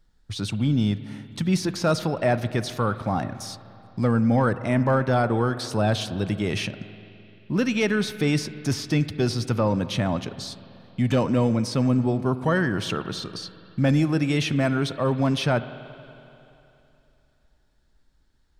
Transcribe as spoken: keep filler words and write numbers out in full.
resources we need to be successful advocates for our clients. Learn more at ambar.org slash litigation. Litigators face distinct business development challenges. You don't know when someone will require your services. Many litigation matters are one-shot